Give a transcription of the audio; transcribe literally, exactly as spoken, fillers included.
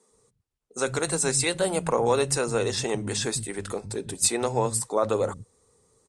Закрите засідання проводиться за рішенням більшості від конституційного складу Верховної Ради.